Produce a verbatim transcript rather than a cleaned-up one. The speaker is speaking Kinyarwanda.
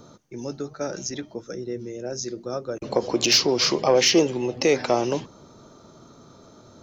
Imodoka ziri kuva i Remera ziri guhagarikwa ku Gishushu abashinzwe umutekano